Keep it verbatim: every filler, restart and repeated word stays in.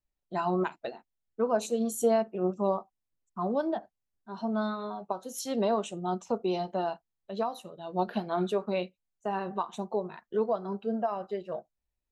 然后买回来。如果是一些比如说常温的，然后呢保质期没有什么特别的呃要求的，我可能就会在网上购买。如果能蹲到这种